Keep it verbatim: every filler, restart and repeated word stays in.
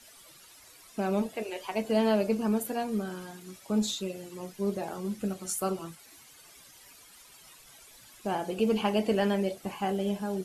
فممكن الحاجات اللي انا بجيبها مثلا ما ما تكونش موجودة او ممكن افصلها. فبجيب الحاجات اللي انا مرتاحة ليها